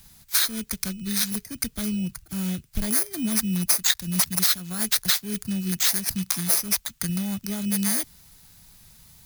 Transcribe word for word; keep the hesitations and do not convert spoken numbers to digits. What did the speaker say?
все это как бы извлекут и поймут. А параллельно можно научиться, конечно, рисовать, освоить новые техники, еще что-то, но главное не это.